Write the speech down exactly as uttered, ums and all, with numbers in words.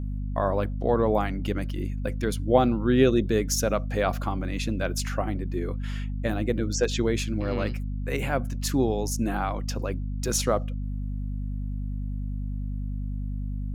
are like borderline gimmicky. Like there's one really big setup payoff combination that it's trying to do. And I get into a situation where mm. like they have the tools now to like disrupt